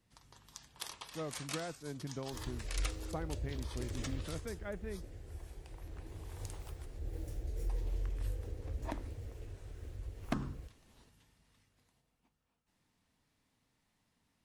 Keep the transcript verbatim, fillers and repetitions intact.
So congrats and condolences simultaneously. So I think I think